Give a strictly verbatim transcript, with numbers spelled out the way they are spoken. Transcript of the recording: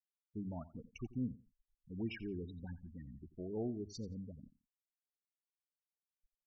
we might get took in and wish we were back again before all was said and done.